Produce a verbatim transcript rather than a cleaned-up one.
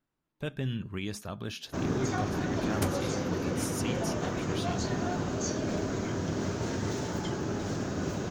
Pepin re-established the old Gothic county with its seat at Rossano.